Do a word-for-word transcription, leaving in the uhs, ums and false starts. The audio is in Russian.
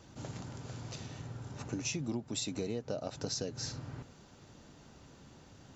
включи группу сигарета автосекс